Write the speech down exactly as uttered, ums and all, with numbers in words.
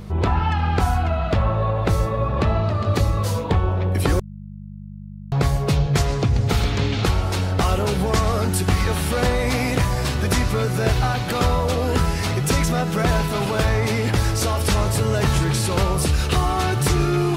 Breath away, soft hearts, electric souls.